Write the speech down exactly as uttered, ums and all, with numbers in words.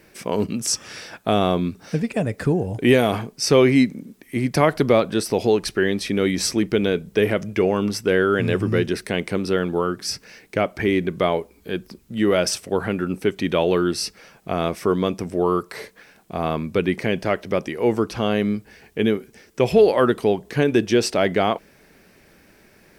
phones. Um, That'd be kind of cool. Yeah. So he he talked about just the whole experience. You know, you sleep in a, they have dorms there, and mm-hmm. everybody just kind of comes there and works. Got paid about it, U S four hundred fifty dollars uh, for a month of work. Um, but he kind of talked about the overtime, and it, the whole article, kind of the gist I got,